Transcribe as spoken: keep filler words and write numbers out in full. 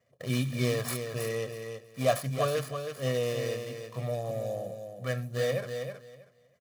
Y, y, este, y así puedes eh, como vender